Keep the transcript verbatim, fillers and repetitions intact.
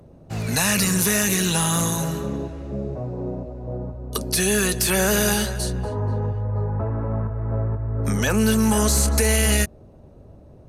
När din väg är lång och du är trött, men du måste